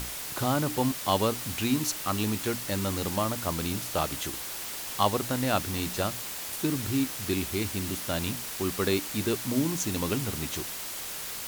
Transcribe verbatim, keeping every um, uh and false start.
ഖാനൊപ്പം അവർ dreams unlimited എന്ന നിർമ്മാണ കമ്പനിയും സ്ഥാപിച്ചു. അവർ തന്നെ അഭിനയിച്ച ഫിർ ഭി ദിൽ ഹേ ഹിന്ദുസ്ഥാനി ഉൾപ്പെടെ ഇത് മൂന്ന് സിനിമകൾ നിർമ്മിച്ചു.